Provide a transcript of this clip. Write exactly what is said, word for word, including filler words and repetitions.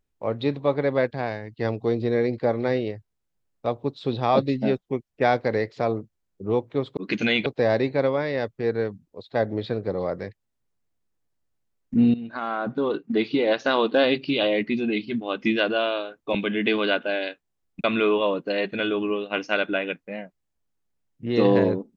और जिद पकड़े बैठा है कि हमको इंजीनियरिंग करना ही है। तो आप कुछ सुझाव दीजिए, अच्छा। उसको क्या करें, एक साल रोक के उसको वो कितना ही। तो तैयारी करवाएं या फिर उसका एडमिशन करवा दें। हम्म, हाँ तो देखिए ऐसा होता है कि आई आई टी तो देखिए बहुत ही ज्यादा कॉम्पिटिटिव हो जाता है। कम लोगों का होता है, इतना लोग रोज हर साल अप्लाई करते हैं। ये तो है।